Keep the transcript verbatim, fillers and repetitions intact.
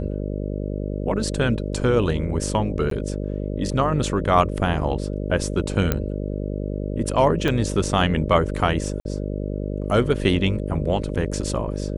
What is termed turling with songbirds is known as regard fowls as the tern. Its origin is the same in both cases: overfeeding and want of exercise.